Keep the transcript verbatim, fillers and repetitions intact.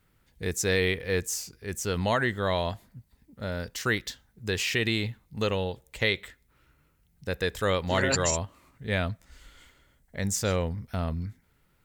It's a it's it's a Mardi Gras uh, treat. The shitty little cake that they throw at Mardi yes. Gras. Yeah. And so um,